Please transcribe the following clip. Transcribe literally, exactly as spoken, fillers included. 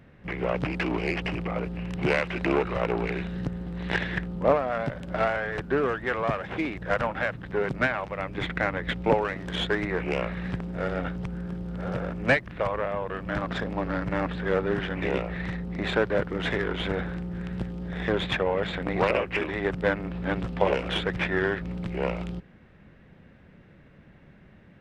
You got to be too hasty about it. You have to do it right away. Well, I, I do or get a lot of heat. I don't have to do it now, but I'm just kind of exploring to see. Uh, yeah. Uh, uh, Nick thought I ought to announce him when I announced the others, and yeah. he, he said that was his uh, his choice, and he Why thought that he had been in the Parliament yeah. six years. Yeah.